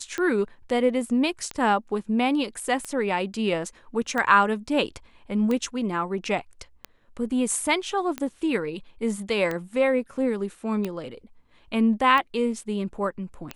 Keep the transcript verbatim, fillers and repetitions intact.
It's true that it is mixed up with many accessory ideas which are out of date and which we now reject. But the essential of the theory is there very clearly formulated, and that is the important point.